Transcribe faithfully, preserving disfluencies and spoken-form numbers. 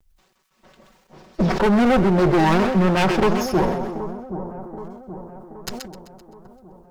Il cammino di Medea non ha frizioni.